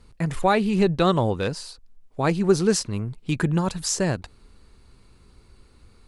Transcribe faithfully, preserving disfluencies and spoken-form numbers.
And why he had done all this, why he was listening, he could not have said.